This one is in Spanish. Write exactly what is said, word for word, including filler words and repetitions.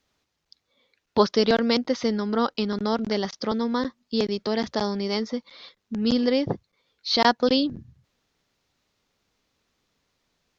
Posteriormente se nombró en honor de la astrónoma y editora estadounidense Mildred Shapley.